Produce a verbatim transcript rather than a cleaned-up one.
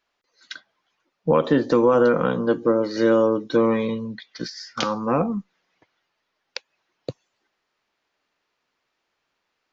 What is the weather in Brazil during the summer?